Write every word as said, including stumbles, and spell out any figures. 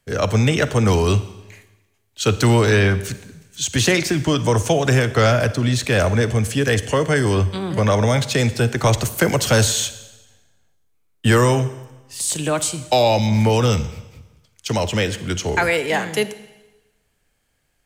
øh, abonnere på noget. Så du... Øh, specialtilbuddet, hvor du får det her, gør, at du lige skal abonnere på en fire-dages prøveperiode mm. på en abonnementstjeneste. Det koster femogtres euro Slotty. Om måneden, som automatisk bliver trukket. Okay, ja. Det